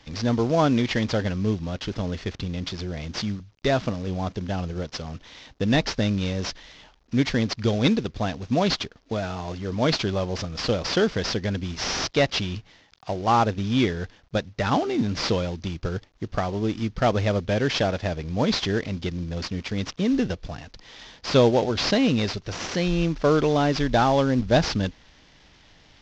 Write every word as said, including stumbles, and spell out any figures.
things. Number one, nutrients aren't going to move much with only fifteen inches of rain, so you definitely want them down in the root zone. The next thing is nutrients go into the plant with moisture. Well, your moisture levels on the soil surface are going to be sketchy a lot of the year, but down in soil deeper, you probably you probably have a better shot of having moisture and getting those nutrients into the plant. So what we're saying is with the same fertilizer dollar investment,